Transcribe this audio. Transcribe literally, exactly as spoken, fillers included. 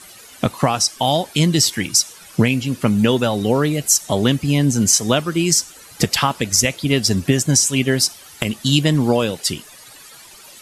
across all industries, ranging from Nobel laureates, Olympians, and celebrities to top executives and business leaders, and even royalty.